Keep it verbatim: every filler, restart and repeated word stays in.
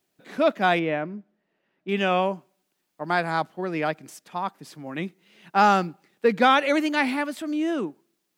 cook I am, you know, or matter how poorly I can talk this morning, um, that God, everything I have is from you.